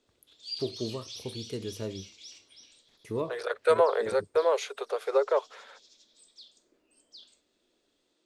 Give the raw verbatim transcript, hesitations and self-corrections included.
pour pouvoir profiter de sa vie. Tu vois? Donc, Exactement, heu exactement, je suis tout à fait d'accord.